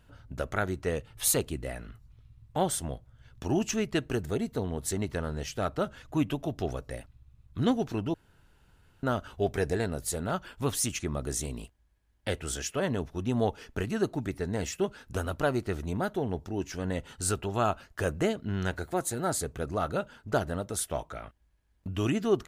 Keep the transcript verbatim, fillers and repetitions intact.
да правите всеки ден. Осмо. Проучвайте предварително цените на нещата, които купувате. Много продукти на определена цена във всички магазини. Ето защо е необходимо, преди да купите нещо, да направите внимателно проучване за това къде, на каква цена се предлага дадената стока. Дори да откриете